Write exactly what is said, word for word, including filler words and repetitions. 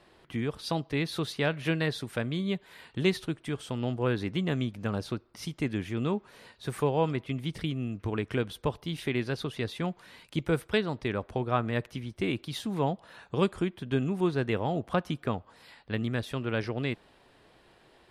santé, sociale, jeunesse ou famille, les structures sont nombreuses et dynamiques dans la cité de Giono. Ce forum est une vitrine pour les clubs sportifs et les associations qui peuvent présenter leurs programmes et activités et qui souvent recrutent de nouveaux adhérents ou pratiquants. L'animation de la journée